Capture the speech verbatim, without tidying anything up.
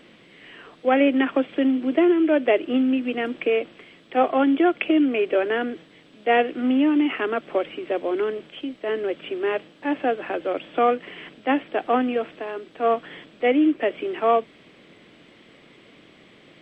ولی نخستین بودنم را در این میبینم که تا آنجا که میدانم در میان همه پارسی زبانان چی زن و چی مرد پس از هزار سال دست آن یافتم تا در این پسینها